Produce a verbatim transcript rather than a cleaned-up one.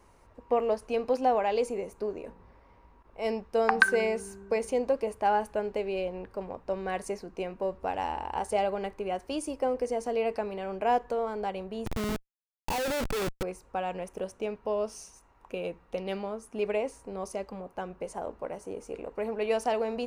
por los tiempos laborales y de estudio. Entonces, pues siento que está bastante bien como tomarse su tiempo para hacer alguna actividad física, aunque sea salir a caminar un rato, andar en bici. Algo que pues para nuestros tiempos que tenemos libres no sea como tan pesado, por así decirlo. Por ejemplo, yo salgo en bici